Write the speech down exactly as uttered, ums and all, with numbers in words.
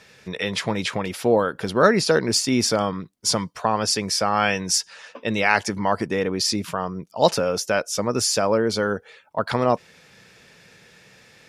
in, in twenty twenty-four, because we're already starting to see some some promising signs in the active market data we see from Altos that some of the sellers are are coming up